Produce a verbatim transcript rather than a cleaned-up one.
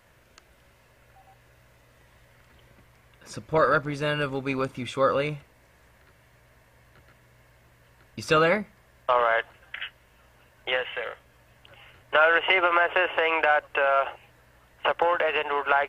Support representative will be with you shortly. You still there? Alright. Yes, sir. Now I received a message saying that uh, support agent would like